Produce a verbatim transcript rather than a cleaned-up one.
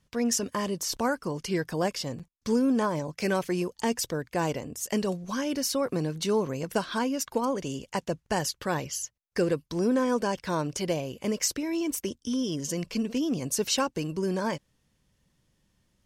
Bring some added sparkle to your collection. Blue Nile can offer you expert guidance and a wide assortment of jewelry of the highest quality at the best price. Go to Blue Nile dot com today and experience the ease and convenience of shopping Blue Nile.